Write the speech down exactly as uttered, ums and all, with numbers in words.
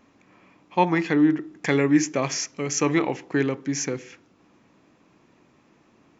how many calories does a serving of Kueh Lupis have